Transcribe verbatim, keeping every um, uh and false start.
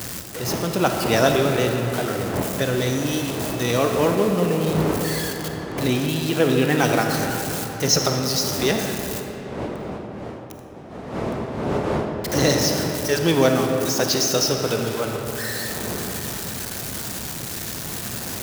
Ese cuento la criada lo iba a leer, nunca lo leí. Pero leí de Or Orwell, no leí. Leí Rebelión en la Granja. Esa también es distopía. Es, es muy bueno, está chistoso, pero es muy bueno.